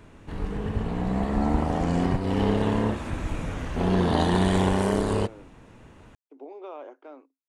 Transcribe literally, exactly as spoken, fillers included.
뭔가 약간